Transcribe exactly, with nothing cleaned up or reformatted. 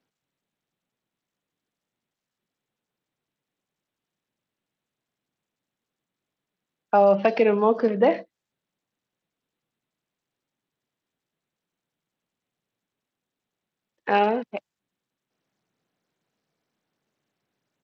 اه، فاكر الموقف ده. اه.